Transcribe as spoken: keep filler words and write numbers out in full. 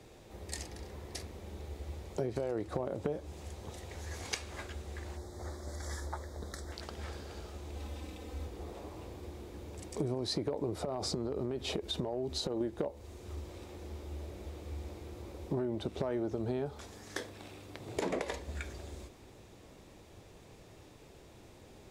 They vary quite a bit. We've obviously got them fastened at the midships mould, so we've got room to play with them here.